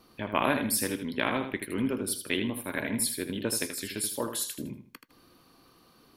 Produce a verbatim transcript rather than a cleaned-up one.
Er war im selben Jahr Begründer des Bremer Vereins für Niedersächsisches Volkstum.